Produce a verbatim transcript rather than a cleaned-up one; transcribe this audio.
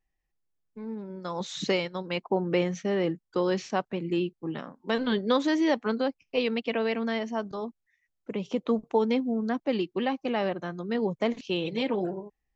Mm, No sé, no me convence del todo esa película. Bueno, no sé si de pronto es que yo me quiero ver una de esas dos, pero es que tú pones unas películas que la verdad no me gusta el género.